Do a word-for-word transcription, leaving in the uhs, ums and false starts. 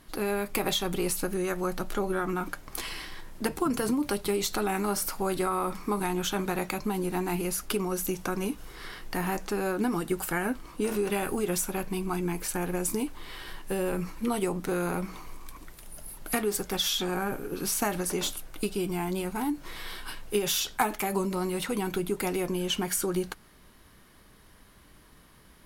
kevesebb résztvevője volt a programnak. De pont ez mutatja is talán azt, hogy a magányos embereket mennyire nehéz kimozdítani, tehát nem adjuk fel, jövőre újra szeretnénk majd megszervezni, nagyobb előzetes szervezést igényel nyilván, és át kell gondolni, hogy hogyan tudjuk elérni és megszólítani